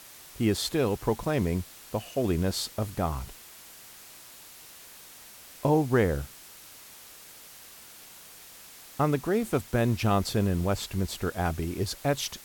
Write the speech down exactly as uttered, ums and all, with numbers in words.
he is still proclaiming the holiness of God. Oh, rare. On the grave of Ben Jonson in Westminster Abbey is etched